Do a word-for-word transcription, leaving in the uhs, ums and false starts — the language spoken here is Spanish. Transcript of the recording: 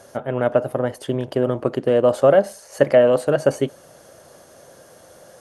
en una plataforma de streaming que dura un poquito de dos horas, cerca de dos horas, así